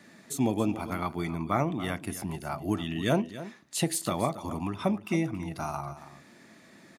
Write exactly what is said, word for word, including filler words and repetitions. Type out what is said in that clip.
수목원 바다가 보이는 방 예약했습니다. 올 일 년 책사와 걸음을 함께 합니다.